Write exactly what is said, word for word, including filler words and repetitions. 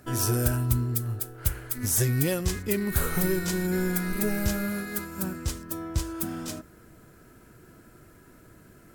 Singen im Chöre.